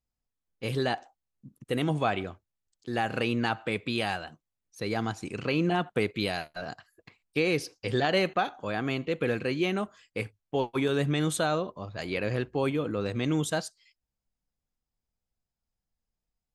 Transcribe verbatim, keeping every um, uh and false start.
Es la, tenemos varios. La reina pepiada. Se llama así, reina pepiada. ¿Qué es? Es la arepa, obviamente, pero el relleno es pollo desmenuzado. O sea, hierves el pollo, lo desmenuzas.